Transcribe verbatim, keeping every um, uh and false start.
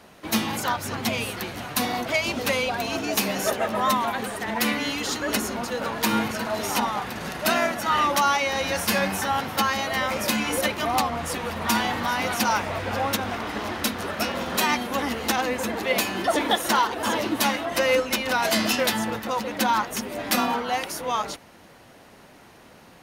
Intoxicated. Hey baby, he's Mister Wrong. Maybe you should listen to the words of the song. Birds on wire, your skirt's on fire. Now please take a moment to admire my attire. Black, white colors and big two socks. White bay Levi's and shirts with polka dots. Rolex watch.